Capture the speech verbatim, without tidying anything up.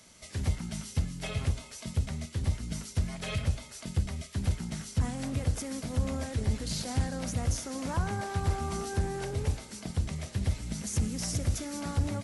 I'm getting bored in the shadows that surround. I see you sitting on your